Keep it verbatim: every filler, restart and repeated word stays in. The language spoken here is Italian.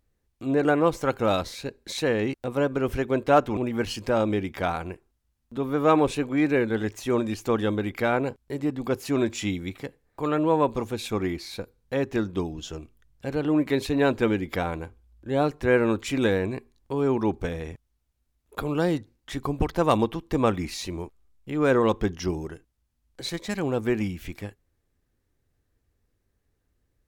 Nella nostra classe, sei avrebbero frequentato università americane. Dovevamo seguire le lezioni di storia americana e di educazione civica con la nuova professoressa, Ethel Dawson. Era l'unica insegnante americana. Le altre erano cilene o europee. Con lei ci comportavamo tutte malissimo. Io ero la peggiore. Se c'era una verifica...